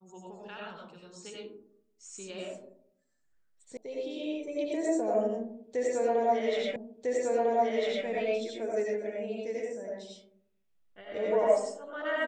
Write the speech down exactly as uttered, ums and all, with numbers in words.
não vou comprar não, porque eu não sei se é. Tem que, tem que ir testando. Testando maneiras, testando maneiras diferentes de fazer também é interessante. É, eu gosto.